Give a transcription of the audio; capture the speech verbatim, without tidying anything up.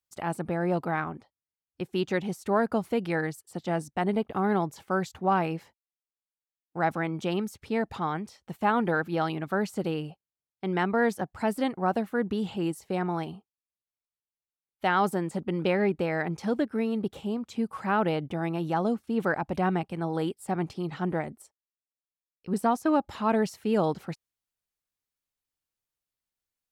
as a burial ground. It featured historical figures such as Benedict Arnold's first wife, Reverend James Pierpont, the founder of Yale University, and members of President Rutherford B. Hayes' family. Thousands had been buried there until the green became too crowded during a yellow fever epidemic in the late seventeen hundreds. It was also a potter's field for